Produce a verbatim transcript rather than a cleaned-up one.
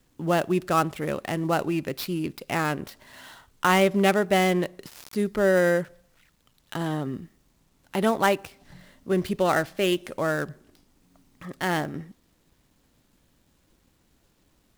what we've gone through and what we've achieved. And I've never been super, um, I don't like when people are fake or, um,